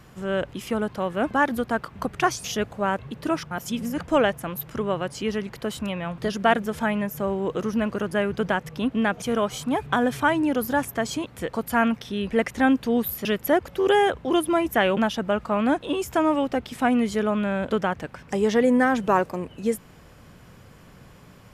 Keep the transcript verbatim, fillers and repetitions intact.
i fioletowy. Bardzo tak kopczaści przykład i troszkę siwych polecam spróbować, jeżeli ktoś nie miał. Też bardzo fajne są różnego rodzaju dodatki. Napcie rośnie, ale fajnie rozrasta się kocanki, plektrantusy, życe, które urozmaicają nasze balkony i stanowią taki fajny zielony dodatek. A jeżeli nasz balkon jest